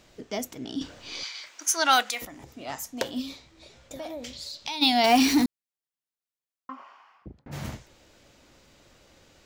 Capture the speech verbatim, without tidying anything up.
with Destiny. Looks a little different if you ask me. It does. Anyway.